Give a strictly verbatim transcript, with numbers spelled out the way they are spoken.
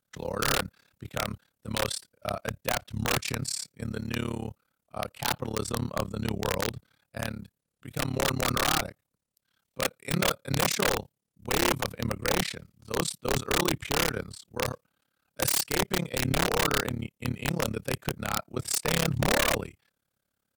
Florida and become the most uh, adept merchants in the new uh, capitalism of the new world and become more and more neurotic. But in the initial wave of immigration, those those early Puritans were escaping a new order in, in England that they could not withstand morally.